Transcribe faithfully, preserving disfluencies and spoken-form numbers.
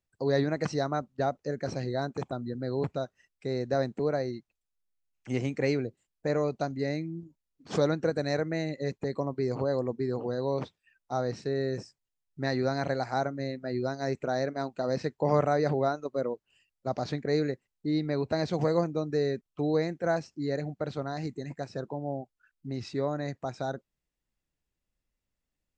O hay una que se llama Jack el Cazagigantes, también me gusta, que es de aventura y, y es increíble. Pero también suelo entretenerme este, con los videojuegos. Los videojuegos a veces me ayudan a relajarme, me ayudan a distraerme, aunque a veces cojo rabia jugando, pero la paso increíble. Y me gustan esos juegos en donde tú entras y eres un personaje y tienes que hacer como misiones, pasar